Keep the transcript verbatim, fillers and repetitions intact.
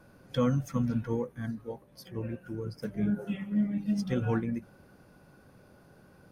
turned from the door and walked slowly towards the gate, still holding the key.